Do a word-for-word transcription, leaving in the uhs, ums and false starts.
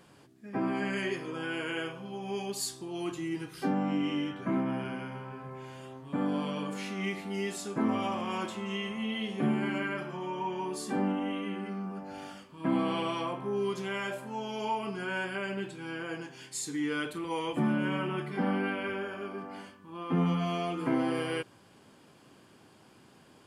Ejhle, Hospodin přijde a všichni svatí jeho s ním a bude v onen den světlo velké.